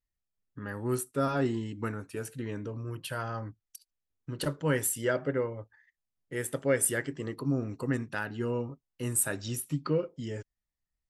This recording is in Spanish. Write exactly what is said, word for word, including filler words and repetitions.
Me gusta y bueno, estoy escribiendo mucha, mucha poesía, pero esta poesía que tiene como un comentario ensayístico y es